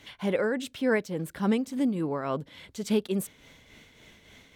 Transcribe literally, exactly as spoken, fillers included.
had urged Puritans coming to the New World to take in